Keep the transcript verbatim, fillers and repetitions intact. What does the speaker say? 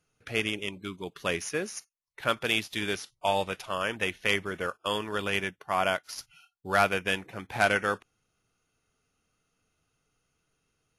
participating in Google Places. Companies do this all the time. They favor their own related products rather than competitor